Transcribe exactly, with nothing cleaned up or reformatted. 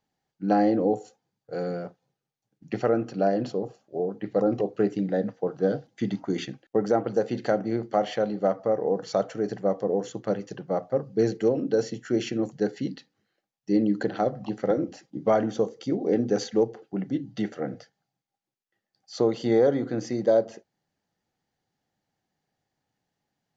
line of uh, different lines of or different operating line for the feed equation. For example, the feed can be partially vapor or saturated vapor or superheated vapor. Based on the situation of the feed, then you can have different values of Q and the slope will be different. So here you can see that